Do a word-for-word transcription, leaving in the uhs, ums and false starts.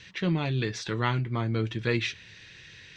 Structure my list around my motivation.